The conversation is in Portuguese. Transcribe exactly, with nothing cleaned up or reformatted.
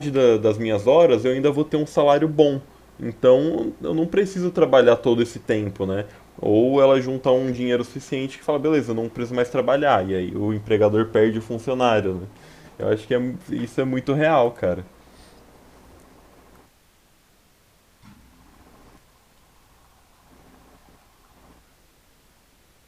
da, das minhas horas eu ainda vou ter um salário bom. Então eu não preciso trabalhar todo esse tempo, né? Ou ela junta um dinheiro suficiente que fala, beleza, eu não preciso mais trabalhar. E aí o empregador perde o funcionário, né? Eu acho que é- isso é muito real, cara.